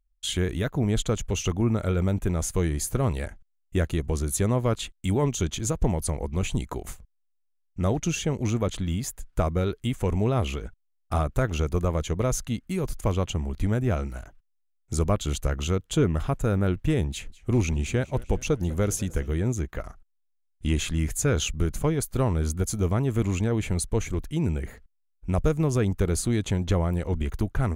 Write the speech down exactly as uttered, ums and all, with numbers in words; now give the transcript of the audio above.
się, jak umieszczać poszczególne elementy na swojej stronie, jak je pozycjonować i łączyć za pomocą odnośników. Nauczysz się używać list, tabel i formularzy, a także dodawać obrazki i odtwarzacze multimedialne. Zobaczysz także, czym H T M L pięć różni się od poprzednich wersji tego języka. Jeśli chcesz, by Twoje strony zdecydowanie wyróżniały się spośród innych, na pewno zainteresuje Cię działanie obiektu Canvas.